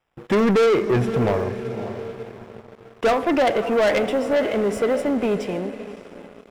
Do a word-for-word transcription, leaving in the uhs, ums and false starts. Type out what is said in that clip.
Due date is tomorrow. Don't forget, if you are interested in the Citizen B team,